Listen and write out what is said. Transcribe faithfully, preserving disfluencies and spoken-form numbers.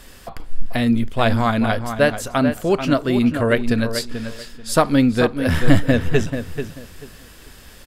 and you play higher notes. High that's, notes. Unfortunately that's unfortunately incorrect, incorrect and it's, and it's something that...